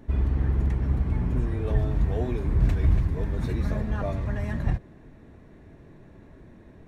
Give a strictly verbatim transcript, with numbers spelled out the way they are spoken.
路冇你我咪死手㗎。